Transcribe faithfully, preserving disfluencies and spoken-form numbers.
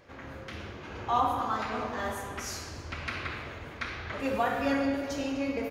of amino acids. Okay, what we are going to change in